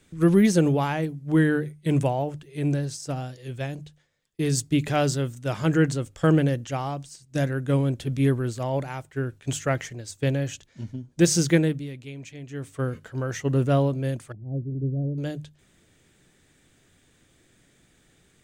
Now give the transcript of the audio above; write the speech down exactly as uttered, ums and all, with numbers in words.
The reason why we're involved in this uh, event is because of the hundreds of permanent jobs that are going to be a result after construction is finished. Mm-hmm. This is going to be a game changer for commercial development, for housing development.